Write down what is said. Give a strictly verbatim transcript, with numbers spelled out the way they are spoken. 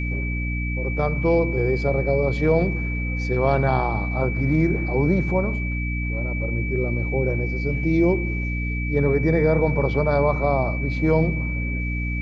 Por tanto, desde esa recaudación se van a adquirir audífonos que van a permitir la mejora en ese sentido. Y en lo que tiene que ver con personas de baja visión,